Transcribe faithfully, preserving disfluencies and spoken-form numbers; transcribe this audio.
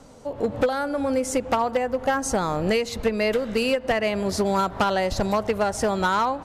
O Plano Municipal de Educação. Neste primeiro dia teremos uma palestra motivacional